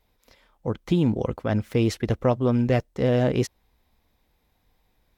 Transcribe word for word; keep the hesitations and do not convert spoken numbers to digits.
or teamwork when faced with a problem that uh, is